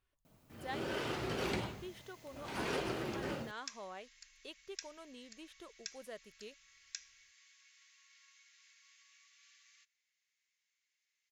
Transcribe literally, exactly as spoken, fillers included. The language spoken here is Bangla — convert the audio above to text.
জায়গাটি কোনো নির্দিষ্ট কোনো আবাসস্থলে না হওয়ায় একটি কোনো নির্দিষ্ট উপজাতিকে